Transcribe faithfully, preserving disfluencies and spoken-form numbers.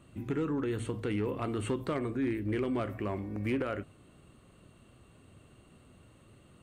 பிறருடைய சொத்தையோ அந்த சொத்தானது நிலமா இருக்கலாம், வீடா இருக்கலாம்,